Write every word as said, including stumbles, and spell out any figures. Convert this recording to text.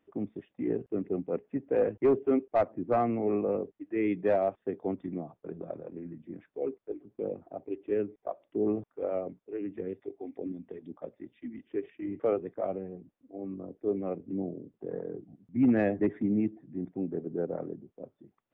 cum se știe, sunt împărțite. Eu sunt partizanul ideii de a se continua predarea religiei în școli, pentru că apreciez faptul că religia este o componentă a educației civice și fără de care un tânăr nu este bine definit din punct de vedere al educației.